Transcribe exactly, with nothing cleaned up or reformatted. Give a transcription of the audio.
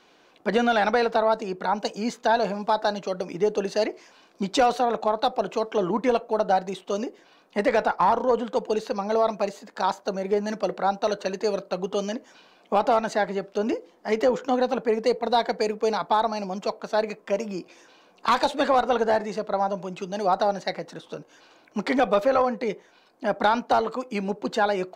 పద్దెనిమిది వందల ఎనభైల తర్వాత ఈ ప్రాంతం ఈ స్థాయిలో హిమపాతాన్ని చూడడం ఇదే తొలిసారి. నిత్యావసరాల కొరత పలు చోట్ల లూటీలకు కూడా దారితీస్తోంది. అయితే గత ఆరు రోజులతో పోలిస్తే మంగళవారం పరిస్థితి కాస్త మెరుగైందని, పలు ప్రాంతాల్లో చలి తీవ్రత తగ్గుతోందని వాతావరణ శాఖ చెప్తోంది. అయితే ఉష్ణోగ్రతలు పెరిగితే ఇప్పటిదాకా పెరిగిపోయిన అపారమైన మంచు ఒక్కసారిగా కరిగి ఆకస్మిక వరదలకు దారితీసే ప్రమాదం పొంచి ఉందని వాతావరణ శాఖ హెచ్చరిస్తోంది. ముఖ్యంగా బఫెలో వంటి ప్రాంతాలకు ఈ ముప్పు చాలా ఎక్కువ.